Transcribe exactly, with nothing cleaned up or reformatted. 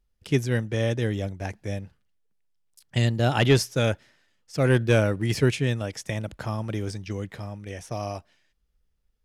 kids are in bed. They were young back then. And uh, I just uh, started uh, researching like stand-up comedy. I was enjoyed comedy. I saw